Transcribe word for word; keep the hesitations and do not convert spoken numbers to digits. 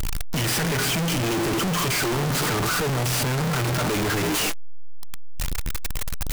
il s'aperçut qu'il n'était autre chose qu'un très ancien alphabet grec.